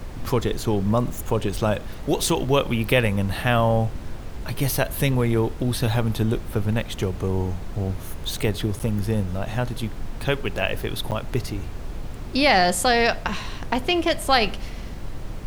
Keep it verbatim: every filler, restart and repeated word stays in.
projects or month projects, like what sort of work were you getting, and how, I guess that thing where you're also having to look for the next job or, or schedule things in, like how did you cope with that if it was quite bitty? Yeah, so I think it's like